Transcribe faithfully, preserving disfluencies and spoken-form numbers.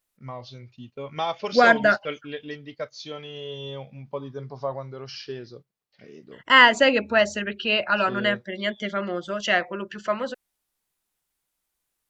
Ma ho sentito. Ma forse avevo Guarda, visto le, le indicazioni un po' di tempo fa quando ero sceso. Credo. eh, sai che può essere perché allora non è Sì. per niente famoso, cioè quello più famoso